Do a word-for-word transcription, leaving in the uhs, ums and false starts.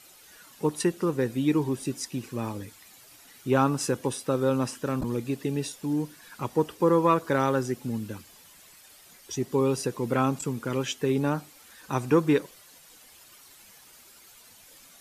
Ocitl ve víru husitských válek. Jan se postavil na stranu legitimistů a podporoval krále Zikmunda. Připojil se k obráncům Karlštejna a v době